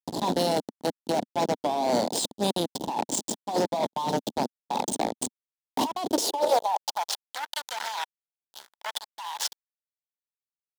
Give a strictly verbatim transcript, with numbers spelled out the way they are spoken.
come in and get one of our screening tests, part of our monitoring process. How about the soil lab test? You're good to have. Look at that.